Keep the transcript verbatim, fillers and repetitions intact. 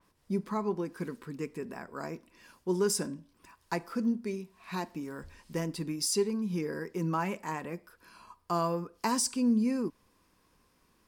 You probably could have predicted that, right? Well, listen, I couldn't be happier than to be sitting here in my attic uh, asking you